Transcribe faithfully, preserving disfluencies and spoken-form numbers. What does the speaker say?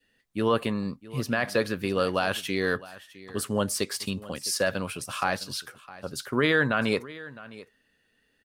You look in his max exit velo last year was one sixteen point seven, which was the highest of his career, ninety-eighth